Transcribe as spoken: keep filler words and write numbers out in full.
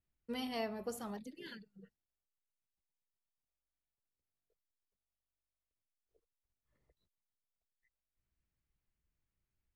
में है, मेरे को समझ नहीं आ रहा।